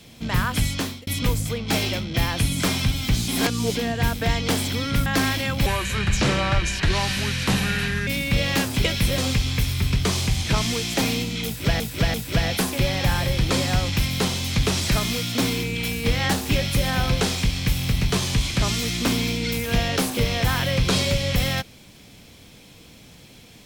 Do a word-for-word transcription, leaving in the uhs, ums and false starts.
Mass, it's mostly made a mess. Then move it up and you screw, and it wasn't just come with me. If you do, come with me. Let, let, let's get out of here. Come with me. If you do, come with me. Let's get out of here.